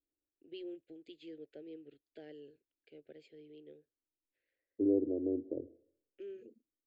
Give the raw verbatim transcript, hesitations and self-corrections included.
Vi un puntillismo también brutal que me pareció divino. El ornamental. Mm,